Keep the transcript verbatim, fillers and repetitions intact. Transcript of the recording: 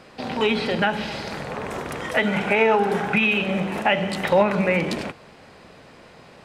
Place in us in hell being and torment.